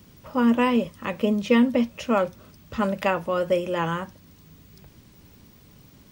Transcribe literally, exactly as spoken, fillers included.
chwarae ag injan betrol pan gafodd ei ladd.